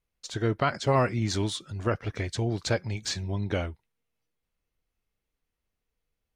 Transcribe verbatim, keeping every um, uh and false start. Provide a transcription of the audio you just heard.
to go back to our easels and replicate all the techniques in one go.